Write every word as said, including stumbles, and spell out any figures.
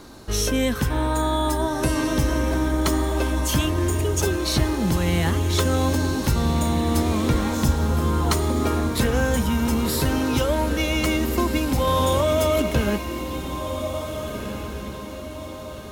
邂逅，倾听今生为爱守候，这一生有你抚平我的